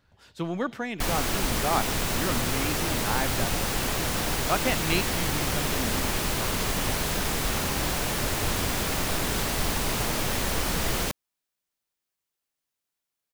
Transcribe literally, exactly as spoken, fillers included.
So when we're praying to God, God, you're amazing and I've got it. God can't make you do something new.